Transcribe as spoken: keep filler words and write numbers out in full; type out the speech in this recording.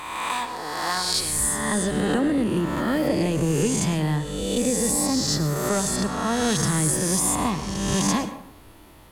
As a predominantly private label retailer, it is essential for us to prioritize the respect, protect,